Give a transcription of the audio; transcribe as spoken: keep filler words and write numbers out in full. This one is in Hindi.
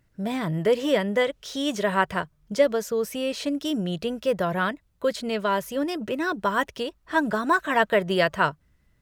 मैं अंदर ही अंदर खीज रहा था जब एसोसिएशन की मीटिंग के दौरान कुछ निवासियों ने बिना बात के हंगामा खड़ा कर दिया था।